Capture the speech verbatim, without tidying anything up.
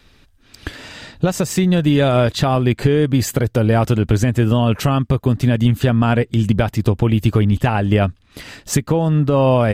L'assassinio di uh, Charlie Kirby, stretto alleato del presidente Donald Trump, continua ad infiammare il dibattito politico in Italia. Secondo